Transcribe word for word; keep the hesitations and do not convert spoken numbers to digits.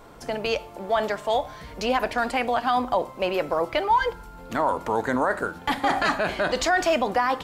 It's gonna be wonderful. Do you have a turntable at home? Oh, maybe a broken one? No, a broken record. The turntable guy